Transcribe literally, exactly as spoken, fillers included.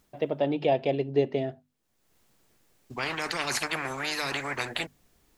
पता नहीं क्या क्या लिख देते हैं। भाई ना तो आजकल की मूवीज आ रही कोई ढंग की,